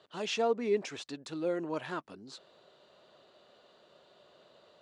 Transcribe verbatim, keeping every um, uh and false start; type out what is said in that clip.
I shall be interested to learn what happens.